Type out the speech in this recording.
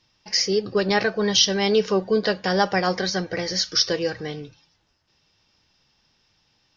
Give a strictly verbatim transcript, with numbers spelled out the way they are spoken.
èxit, guanyà reconeixement i fou contractada per altres empreses posteriorment.